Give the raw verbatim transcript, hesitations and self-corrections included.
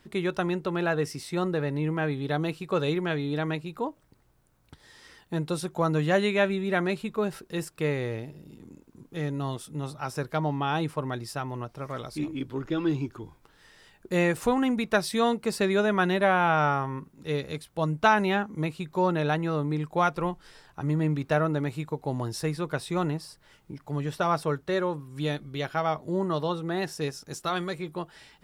que yo también tomé la decisión de venirme a vivir a México, de irme a vivir a México. Entonces, cuando ya llegué a vivir a México es, es que eh, nos, nos acercamos más y formalizamos nuestra relación. ¿Y, y por qué a México? Eh, fue una invitación que se dio de manera eh, espontánea. México en el año dos mil cuatro, a mí me invitaron de México como en seis ocasiones. Y como yo estaba soltero, via- viajaba uno o dos meses, estaba en México.